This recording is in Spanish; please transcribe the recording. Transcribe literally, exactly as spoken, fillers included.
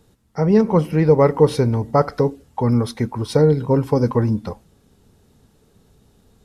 Habían construido barcos cenobacto con los que cruzar el golfo de Corinto.